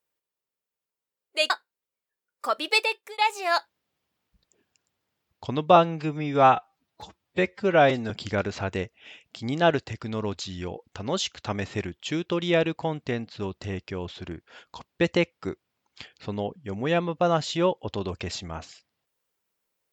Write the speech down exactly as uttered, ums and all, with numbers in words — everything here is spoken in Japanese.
でコピペテックラジオ。この番組はコッペくらいの気軽さで気になるテクノロジーを楽しく試せるチュートリアルコンテンツを提供するコッペテック、そのよもやま話をお届けします。